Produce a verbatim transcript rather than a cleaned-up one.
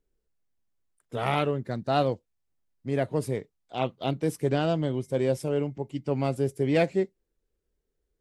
Claro, encantado. Mira, José, a- antes que nada me gustaría saber un poquito más de este viaje.